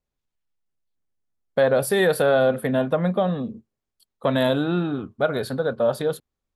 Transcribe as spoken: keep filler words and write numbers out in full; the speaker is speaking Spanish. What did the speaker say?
Pero sí, o sea, al final también con, con él, verga, yo siento que todo ha sido